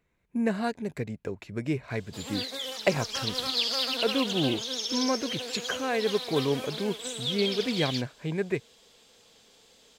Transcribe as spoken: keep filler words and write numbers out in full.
ꯅꯍꯥꯛꯅ ꯀꯔꯤ ꯇꯧꯈꯤꯕꯒꯦ ꯍꯥꯏꯕꯗꯨꯗꯤ ꯑꯩꯍꯥꯛ ꯈꯪꯗ꯭ꯔꯦ, ꯑꯗꯨꯕꯨ ꯃꯗꯨꯒꯤ ꯆꯤꯛꯈꯥꯏꯔꯕ ꯀꯣꯂꯣꯝ ꯑꯗꯨ ꯌꯦꯡꯕꯗ ꯌꯥꯝꯅ ꯍꯩꯅꯗꯦ ꯫